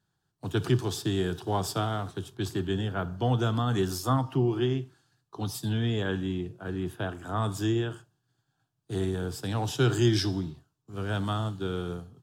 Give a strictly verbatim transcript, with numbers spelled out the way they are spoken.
On te prie pour ces trois sœurs, que tu puisses les bénir abondamment, les entourer, continuer à les, à les faire grandir. Et euh, Seigneur, on se réjouit vraiment de,